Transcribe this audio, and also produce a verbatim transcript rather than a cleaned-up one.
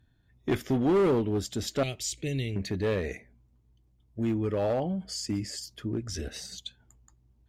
If the world was to stop spinning today, we would all cease to exist.